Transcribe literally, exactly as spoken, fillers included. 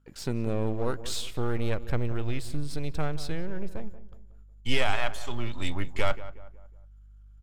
in the works for any upcoming releases anytime soon or anything? Yeah, absolutely. We've got